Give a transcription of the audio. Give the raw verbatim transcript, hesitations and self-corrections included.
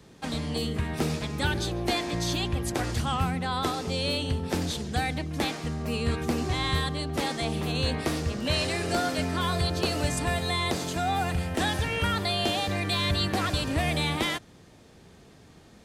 And don't she fed the chickens, worked hard all day. She learned to plant the field, knew how to bale the hay. It made her go to college, it was her last chore. Cause her mama and her daddy wanted her to have